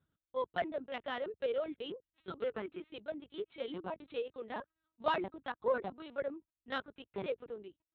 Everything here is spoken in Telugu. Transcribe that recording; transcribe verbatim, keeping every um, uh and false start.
ఒప్పందం ప్రకారం పెరోల్ టీం శుభ్రపరిచే సిబ్బందికి చెల్లుబాటు చేయకుండా వాళ్లకు తక్కువ డబ్బు ఇవ్వడం నాకు తిక్కరేపుతుంది.